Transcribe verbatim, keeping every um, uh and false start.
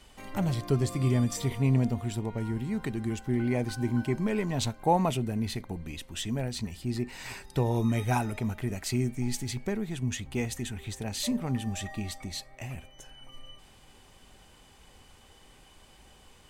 Αναζητώντας την κυρία Μετστριχνίνη με τον Χρήστο Παπαγεωργίου και τον κύριο Σπυριλιάδη στην τεχνική επιμέλεια μιας ακόμα ζωντανής εκπομπής που σήμερα συνεχίζει το μεγάλο και μακρύ ταξίδι της στις υπέροχες μουσικές της Ορχήστρας Σύγχρονης Μουσικής της ΕΡΤ.